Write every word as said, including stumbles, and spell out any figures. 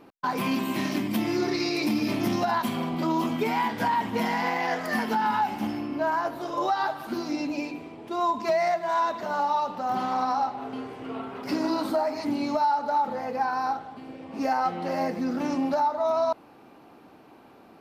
謎はついに解けなかった。草木には誰がやってくるんだろう。